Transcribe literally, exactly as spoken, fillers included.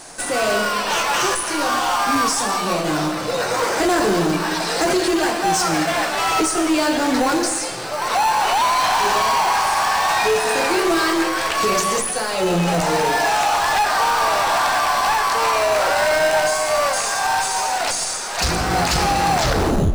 Say, let's do a new song here now. Another one. I think you like this one. It's from the album Once. This is a good one. Here's the siren noise.